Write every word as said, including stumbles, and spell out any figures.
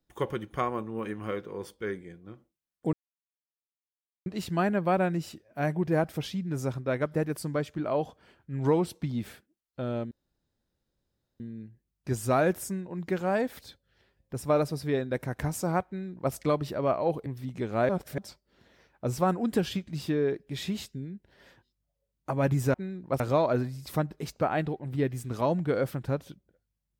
Coppa di Parma nur eben halt aus Belgien, ne? Und, und ich meine, war da nicht, ah gut, der hat verschiedene Sachen da gehabt. Der hat ja zum Beispiel auch ein Roastbeef ähm, gesalzen und gereift. Das war das, was wir in der Karkasse hatten, was glaube ich aber auch irgendwie gereift hat. Also es waren unterschiedliche Geschichten, aber dieser, was also ich fand echt beeindruckend, wie er diesen Raum geöffnet hat